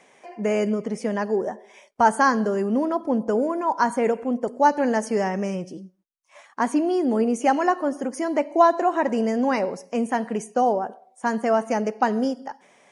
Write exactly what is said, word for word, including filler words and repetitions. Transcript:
de desnutrición aguda, pasando de un uno punto uno a cero punto cuatro en la ciudad de Medellín. Asimismo, iniciamos la construcción de cuatro jardines nuevos en San Cristóbal, San Sebastián de Palmita,